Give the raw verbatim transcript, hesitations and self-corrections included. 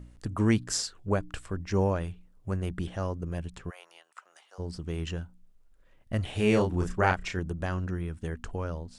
The Greeks wept for joy when they beheld the Mediterranean from the hills of Asia, and hailed with rapture the boundary of their toils.